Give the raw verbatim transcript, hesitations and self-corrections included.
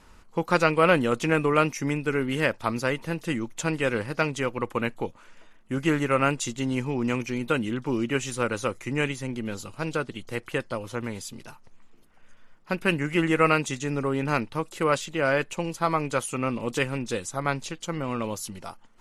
호카 장관은 여진에 놀란 주민들을 위해 밤사이 텐트 육천 개를 해당 지역으로 보냈고 육 일 일어난 지진 이후 운영 중이던 일부 의료시설에서 균열이 생기면서 환자들이 대피했다고 설명했습니다. 한편 육 일 일어난 지진으로 인한 터키와 시리아의 총 사망자 수는 어제 현재 사만 칠천 명을 넘었습니다.